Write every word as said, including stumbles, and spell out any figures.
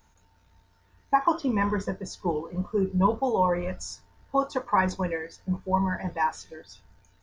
Faculty members at the school include Nobel laureates, Pulitzer Prize winners, and former ambassadors.